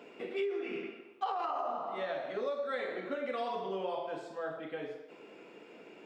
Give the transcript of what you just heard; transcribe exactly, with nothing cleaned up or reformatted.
Beauty! Oh! Yeah, you look great. We couldn't get all the blue off this Smurf because